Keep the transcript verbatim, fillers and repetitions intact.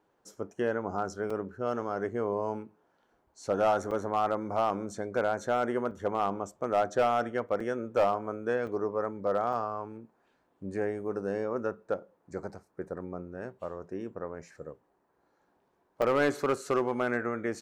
స్పత్యే నమః. శ్రీ గురుభ్యో నమః. హరి ఓం. సదాశివసమారంభాం శంకరాచార్యమధ్యమాం అస్మదాచార్యపర్యంతాం వందే గురుపరంపరాం. జై గురుదేవ దత్త. జగతః పితరం వందే పార్వతీ పరమేశ్వరం. పరమేశ్వర స్వరూపమైనటువంటి